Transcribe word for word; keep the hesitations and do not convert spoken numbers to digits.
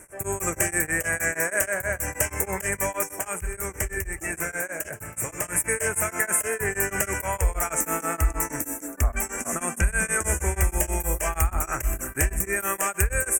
tudo que vier. Por mim pode fazer o que quiser, só não esqueça que é seu meu coração. Não tenho culpa de te amar desse